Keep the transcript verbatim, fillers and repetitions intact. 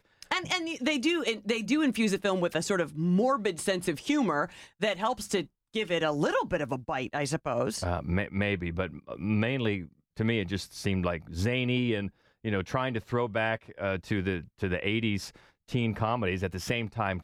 And and they do they do infuse a film with a sort of morbid sense of humor that helps to give it a little bit of a bite, I suppose. Uh, may, maybe, but mainly to me, it just seemed like zany and, you know, trying to throw back uh, to the to the eighties teen comedies at the same time,